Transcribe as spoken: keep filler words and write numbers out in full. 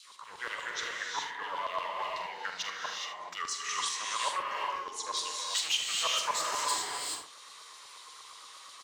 Слушай,